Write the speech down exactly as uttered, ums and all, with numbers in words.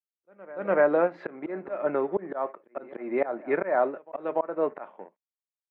La novel·la s'ambienta en algun lloc entre ideal i real a la vora del Tajo.